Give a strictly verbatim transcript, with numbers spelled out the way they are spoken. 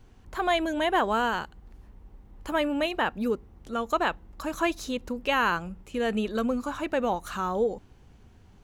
ทำไมมึงไม่แบบว่าทำไมมึงไม่แบบหยุดเราก็แบบค่อยๆคิดทุกอย่างทีละนิดแล้วมึงค่อยๆไปบอกเขา